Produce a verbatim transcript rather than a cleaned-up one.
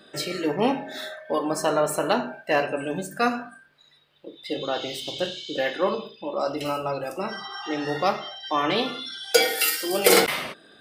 छील लूँ हूँ और मसाला वसाला तैयार कर लूँ इसका। फिर बना दें इसके अंदर ब्रेड रोल और आदि बनाना लग रहा है अपना नींबू का पानी। तो वो नींबू